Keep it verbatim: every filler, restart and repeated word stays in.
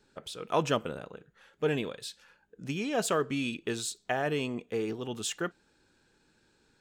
episode. I'll jump into that later. But anyways, the E S R B is adding a little description